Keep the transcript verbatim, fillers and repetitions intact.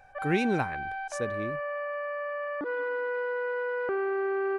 "Greenland," said he.